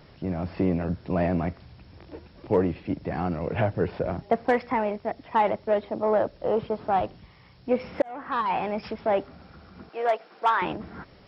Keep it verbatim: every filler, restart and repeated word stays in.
you know, seeing her land like forty feet down or whatever, so. The first time we tried to throw triple loop, it was just like, you're so high, and it's just like, you're like flying.